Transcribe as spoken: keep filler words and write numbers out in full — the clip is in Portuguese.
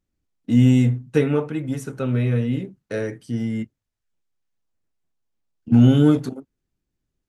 E tem uma preguiça também aí, é que muito.